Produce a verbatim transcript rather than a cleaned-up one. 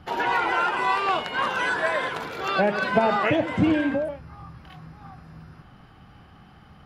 That's about fifteen.